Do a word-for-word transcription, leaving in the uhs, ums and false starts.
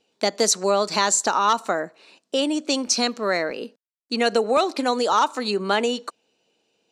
that this world has to offer. Anything temporary. You know, the world can only offer you money,